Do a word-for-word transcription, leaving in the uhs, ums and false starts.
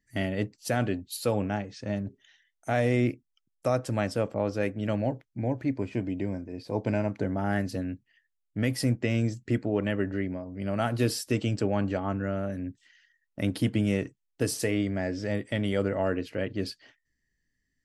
and it sounded so nice. And I thought to myself, I was like, you know, more more people should be doing this, opening up their minds and mixing things people would never dream of, you know, not just sticking to one genre and and keeping it the same as any other artist, right? Just